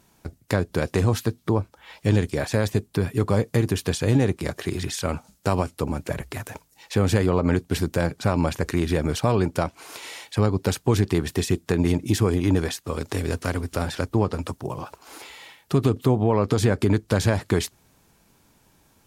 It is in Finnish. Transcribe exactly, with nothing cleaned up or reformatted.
käyttöä tehostettua, energiaa säästettyä, joka erityisesti tässä energiakriisissä on tavattoman tärkeää. Se on se, jolla me nyt pystytään saamaan sitä kriisiä myös hallintaan. Se vaikuttaisi positiivisesti sitten niin isoihin investointeihin, mitä tarvitaan sillä tuotantopuolella. Tuotantopuolella tosiaankin nyt tämä sähköistä